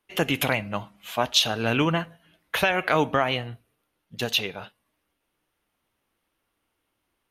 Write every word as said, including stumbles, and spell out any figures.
di treno, faccia alla luna, Clark O'Brien giaceva.